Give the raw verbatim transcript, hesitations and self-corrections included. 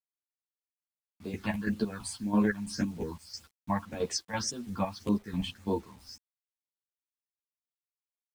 They tended to have smaller ensembles marked by expressive, gospel-tinged vocals.